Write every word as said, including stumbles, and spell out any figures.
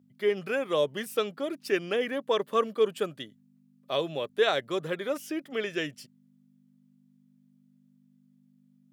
ୱିକେଣ୍ଡ୍‌ରେ ରବି ଶଙ୍କର ଚେନ୍ନାଇରେ ପରଫର୍ମ କରୁଚନ୍ତି, ଆଉ ମତେ ଆଗ ଧାଡ଼ିର ସିଟ୍ ମିଳିଯାଇଚି!